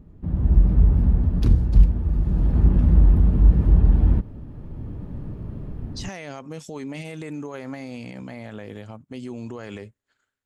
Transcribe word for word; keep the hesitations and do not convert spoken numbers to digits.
ใช่ครับไม่คุยไม่ให้เล่นด้วยไม่ไม่อะไรเลยครับไม่ยุ่งด้วยเลย